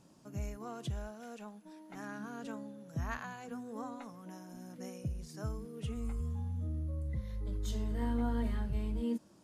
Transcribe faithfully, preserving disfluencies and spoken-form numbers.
给我这种那种 I don't wanna be so 你知道我要给你